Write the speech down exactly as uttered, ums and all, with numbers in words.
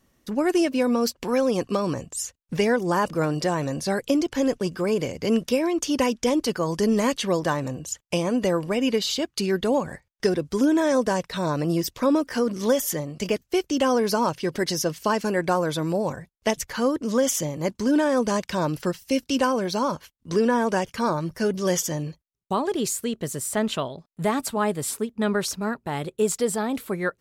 worthy of your most brilliant moments. Their lab-grown diamonds are independently graded and guaranteed identical to natural diamonds, and they're ready to ship to your door. Go to Blue Nile dot com and use promo code LISTEN to get fifty dollars off your purchase of five hundred dollars or more. That's code LISTEN at Blue Nile dot com for fifty dollars off. Blue Nile dot com, code LISTEN. Quality sleep is essential. That's why the Sleep Number Smart Bed is designed for your